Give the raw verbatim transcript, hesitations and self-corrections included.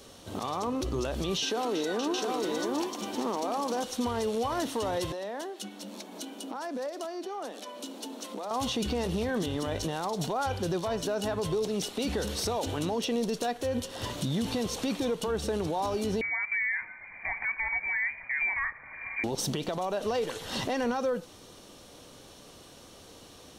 Um, let me show you. Show you. Oh, well, that's my wife right there. Hi, babe, how you doing? Well, she can't hear me right now, but the device does have a built-in speaker. So, when motion is detected, you can speak to the person while using... We'll speak about it later. And another...